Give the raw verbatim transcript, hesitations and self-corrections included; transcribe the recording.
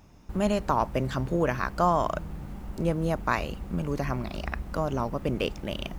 ไม่ได้ตอบเป็นคำพูดอะค่ะก็เงียบๆไปไม่รู้จะทำไงอะก็เราก็เป็นเด็กเนี่ย